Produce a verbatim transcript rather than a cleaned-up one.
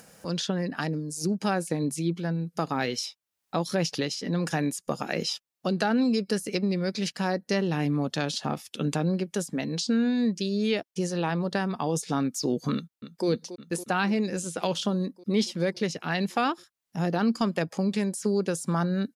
und schon in einem super sensiblen Bereich, auch rechtlich in einem Grenzbereich. Und dann gibt es eben die Möglichkeit der Leihmutterschaft. Und dann gibt es Menschen, die diese Leihmutter im Ausland suchen. Gut, bis dahin ist es auch schon nicht wirklich einfach. Aber dann kommt der Punkt hinzu, dass man